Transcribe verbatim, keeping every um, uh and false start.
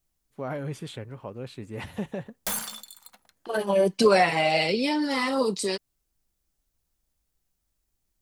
玩游戏省出好多时间。呃，对，因为我觉得。